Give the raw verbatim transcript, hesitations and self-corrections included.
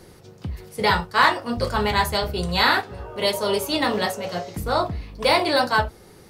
Sedangkan untuk kamera selfie-nya beresolusi enam belas megapiksel dan dilengkapi